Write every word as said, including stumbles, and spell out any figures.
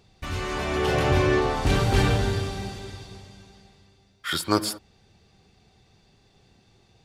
шестнадцать.